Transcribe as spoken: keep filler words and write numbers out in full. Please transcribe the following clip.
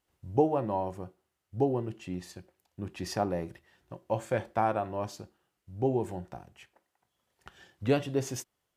boa nova, boa notícia, notícia alegre. Então, ofertar a nossa boa vontade. Diante desses